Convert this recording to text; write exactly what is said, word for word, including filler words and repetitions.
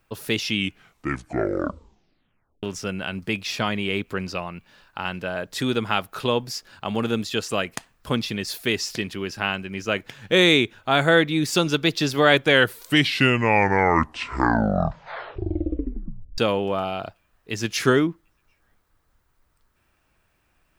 fishy. They've got and and big shiny aprons on, and uh, two of them have clubs, and one of them's just like punching his fist into his hand, and he's like, "Hey, I heard you sons of bitches were out there fishing on our town." So, uh, is it true?